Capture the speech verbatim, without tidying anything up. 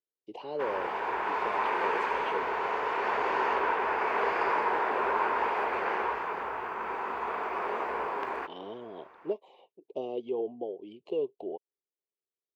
其他的一种渠道的形式呢？啊，那呃，有某一个国